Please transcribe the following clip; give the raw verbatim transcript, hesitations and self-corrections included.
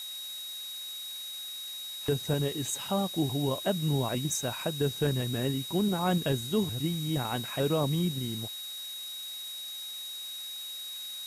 حدثنا إسحاق هو ابن عيسى حدثنا مالك عن الزهري عن حرام بن